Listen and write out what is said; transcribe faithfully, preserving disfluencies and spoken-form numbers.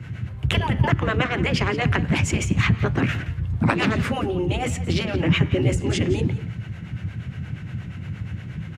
كلمة نقمة ما عندهاش علاقة بإحساسي حتى طرف. يعرفوني الناس، جاونا حتى الناس مجرمين